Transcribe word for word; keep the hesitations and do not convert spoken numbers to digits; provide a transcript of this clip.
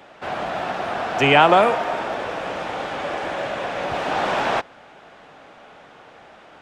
Diallo.